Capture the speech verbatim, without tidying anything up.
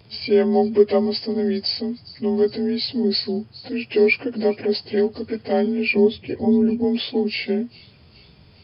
Все мог бы там остановиться, но в этом есть смысл. Ты ждешь, когда прострел капитальный, жесткий, он в любом случае.